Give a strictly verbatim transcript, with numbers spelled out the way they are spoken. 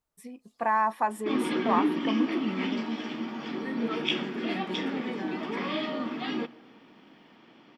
Pra fazer esse coar, fica muito lindo. Ai, muito lindo, muito lindo, muito obrigada.